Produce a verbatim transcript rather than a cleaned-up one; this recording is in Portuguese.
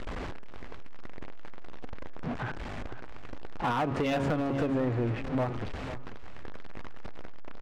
Ah, tem essa não também, velho.